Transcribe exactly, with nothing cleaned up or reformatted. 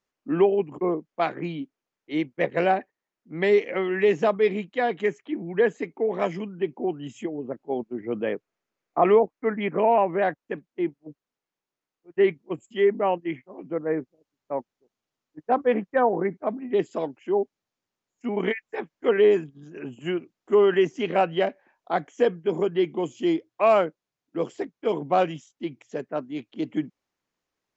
Londres, Paris et Berlin. Mais euh, les Américains, qu'est-ce qu'ils voulaient? C'est qu'on rajoute des conditions aux accords de Genève. Alors que l'Iran avait accepté beaucoup de négocier, mais en échange de la sanctions. Les Américains ont rétabli les sanctions sous réserve que les, que les Iraniens acceptent de renégocier, un, leur secteur balistique, c'est-à-dire qui est une